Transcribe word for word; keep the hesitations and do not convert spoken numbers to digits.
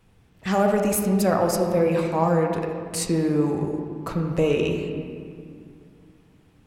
However, these themes are also very hard to convey